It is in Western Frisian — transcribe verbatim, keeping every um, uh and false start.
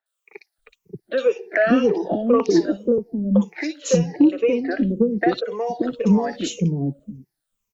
Dus we praten oplossen om fietsen in de winter beter mogelijk te maken.